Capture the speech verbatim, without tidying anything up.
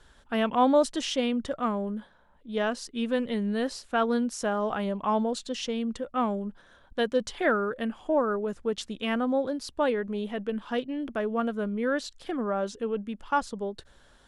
I am almost ashamed to own, yes, even in this felon's cell I am almost ashamed to own, that the terror and horror with which the animal inspired me had been heightened by one of the merest chimeras it would be possible to